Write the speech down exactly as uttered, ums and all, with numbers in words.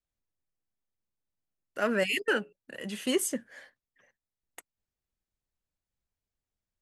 Tá vendo? É difícil?